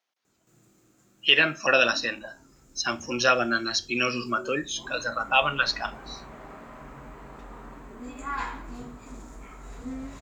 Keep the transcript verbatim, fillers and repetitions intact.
Eren fora de la senda; s'enfonsaven en espinosos matolls que els arrapaven les cames.